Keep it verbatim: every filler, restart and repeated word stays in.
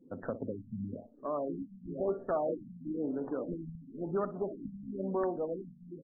的trepidation yet. All right, both sides. Yeah, let's go. Well, do you want to go one more? Go.